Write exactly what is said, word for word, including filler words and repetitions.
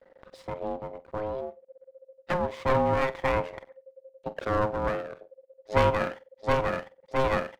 City of the Queen. I will show you our treasure. The pearl below. Zeta, Zeta, Zeta.